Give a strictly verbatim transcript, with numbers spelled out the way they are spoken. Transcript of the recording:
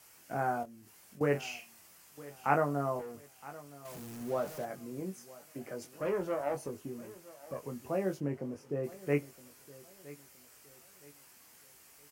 um, which I don't know what that means, because players are also human. But when players make a mistake, they